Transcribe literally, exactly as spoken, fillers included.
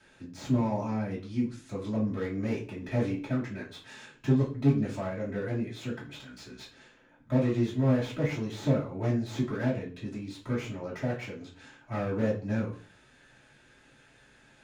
small-eyed youth of lumbering make and heavy countenance, to look dignified under any circumstances. But it is more especially so when superadded to these personal attractions are a red nose,